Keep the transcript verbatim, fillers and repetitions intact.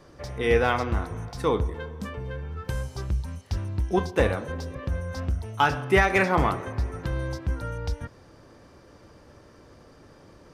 ഏതാണെന്നാണ് ചോദ്യം. ഉത്തരം അത്യാഗ്രഹമാണ്.